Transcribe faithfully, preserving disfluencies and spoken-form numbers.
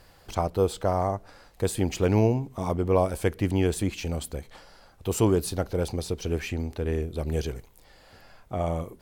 přátelská ke svým členům a aby byla efektivní ve svých činnostech. A to jsou věci, na které jsme se především tedy zaměřili.